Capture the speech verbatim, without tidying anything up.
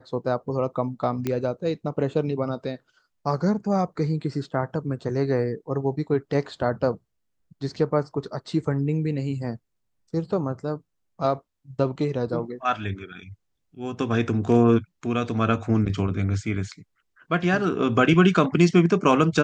होता है, आपको थोड़ा कम काम दिया जाता है, इतना प्रेशर नहीं बनाते हैं। अगर तो आप कहीं किसी स्टार्टअप में चले गए, और वो भी कोई टेक स्टार्टअप जिसके पास कुछ अच्छी फंडिंग भी नहीं है, फिर तो मतलब आप दब के ही रह वो जाओगे। मार लेंगे भाई। वो तो भाई तुमको पूरा तुम्हारा खून निचोड़ देंगे सीरियसली। बट यार बड़ी बड़ी कंपनीज में भी तो प्रॉब्लम